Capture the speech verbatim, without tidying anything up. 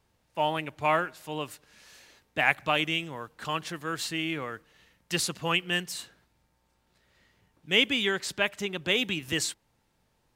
falling apart, full of backbiting or controversy or disappointment. Maybe you're expecting a baby this week.